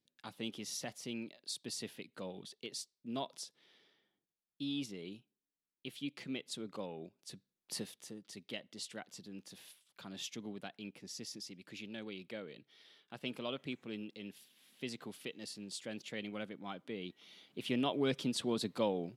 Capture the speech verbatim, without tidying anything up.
I think, is setting specific goals. It's not easy if you commit to a goal to to to, to get distracted and to f- kind of struggle with that inconsistency because you know where you're going. I think a lot of people in, in physical fitness and strength training, whatever it might be, if you're not working towards a goal